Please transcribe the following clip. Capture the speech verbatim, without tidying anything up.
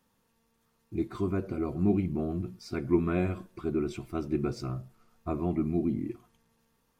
Les crevettes alors moribondes s'agglomèrent près de la surface des bassins, avant de mourir.